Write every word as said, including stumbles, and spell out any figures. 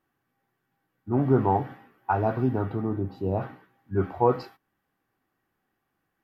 Longuement, à l'abri d'un tonneau de pierre, le prote